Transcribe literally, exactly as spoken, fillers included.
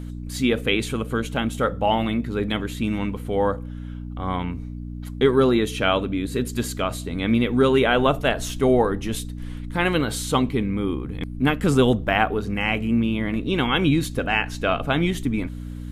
see a face for the first time start bawling because they'd never seen one before. Um, it really is child abuse. It's disgusting. I mean, it really, I left that store just kind of in a sunken mood. Not because the old bat was nagging me or anything. You know, I'm used to that stuff. I'm used to being